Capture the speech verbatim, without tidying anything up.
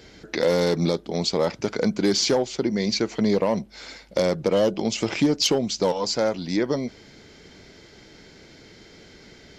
Um, laat ons regtig intree, selfs vir die mense van Iran. Uh, Brad, ons vergeet soms, daar is herlewing